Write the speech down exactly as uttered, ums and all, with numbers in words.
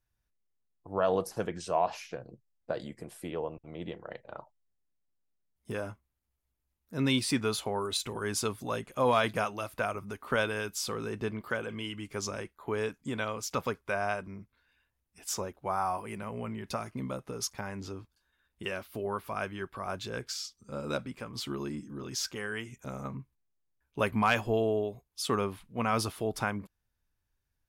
relative exhaustion that you can feel in the medium right now. Yeah. And then you see those horror stories of like, oh, I got left out of the credits, or they didn't credit me because I quit, you know, stuff like that. And it's like, wow, you know, when you're talking about those kinds of, yeah, four or five year projects, uh, that becomes really, really scary. Um, like my whole sort of, when I was a full-time,